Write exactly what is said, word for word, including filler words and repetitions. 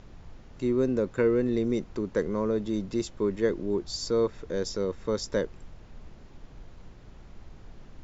Given the current limit to technology, this project would serve as a first step.